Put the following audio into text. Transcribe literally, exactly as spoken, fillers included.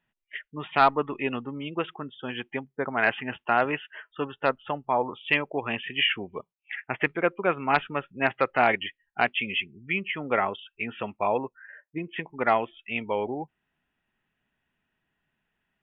No sábado e no domingo, as condições de tempo permanecem estáveis sobre o estado de São Paulo, sem ocorrência de chuva. As temperaturas máximas nesta tarde atingem vinte e um graus em São Paulo, vinte e cinco graus em Bauru,